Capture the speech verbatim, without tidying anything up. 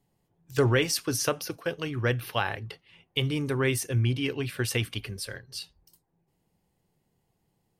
The race was subsequently red-flagged, ending the race immediately for safety concerns.